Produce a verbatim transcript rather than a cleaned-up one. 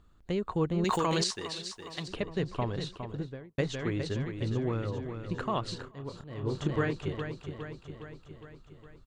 They accordingly promised this, and kept their promise for the very best reason in the world, because they were unable to break it.